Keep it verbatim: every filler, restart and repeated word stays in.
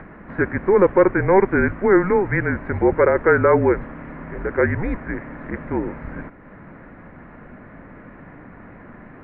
O sea que toda la parte norte del pueblo viene a desembocar acá el agua en, en la calle Mitre. Esto